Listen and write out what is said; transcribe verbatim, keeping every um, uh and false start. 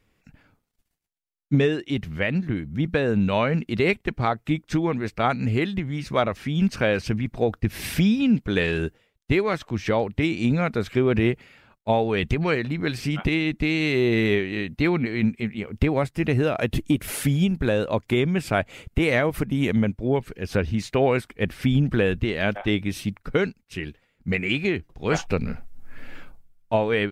med et vandløb. Vi bad nøgen. Et ægtepar gik turen ved stranden. Heldigvis var der fintræer, så vi brugte finblade. Det var sgu sjovt. Det er Inger, der skriver det. Og øh, det må jeg alligevel sige, det, det, det, er jo en, en, det er jo også det, der hedder et, et finblad at gemme sig. Det er jo fordi, at man bruger altså historisk, at finblad, det er at dække sit køn til, men ikke brysterne. Og, øh,